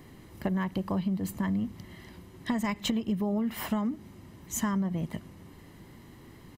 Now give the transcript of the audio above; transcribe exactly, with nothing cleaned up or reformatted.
Carnatic or Hindustani, has actually evolved from Samaveda.